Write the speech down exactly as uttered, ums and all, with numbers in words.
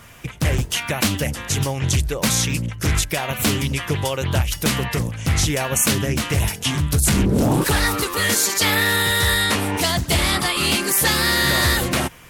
言い聞かせて自問自答し、口から不意にこぼれた一言、幸せでいてきっとずっとこれって不死じゃん、勝てない草